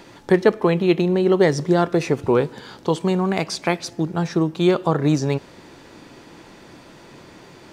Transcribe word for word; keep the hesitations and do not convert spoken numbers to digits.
फिर जब twenty eighteen में ये लोग एस बी आर पे शिफ्ट हुए तो उसमें इन्होंने एक्सट्रैक्ट्स पूछना शुरू किए और रीजनिंग।